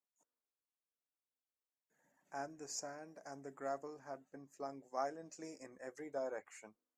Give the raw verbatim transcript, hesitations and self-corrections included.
And the sand and the gravel had been flung violently in every direction.